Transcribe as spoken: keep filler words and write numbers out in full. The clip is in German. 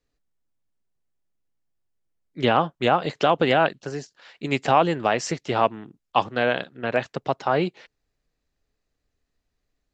Ja, ja, ich glaube, ja, das ist in Italien weiß ich, die haben auch eine, eine rechte Partei.